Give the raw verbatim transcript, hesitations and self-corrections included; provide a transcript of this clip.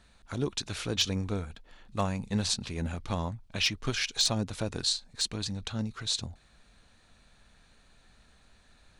I looked at the fledgling bird, lying innocently in her palm, as she pushed aside the feathers, exposing a tiny crystal.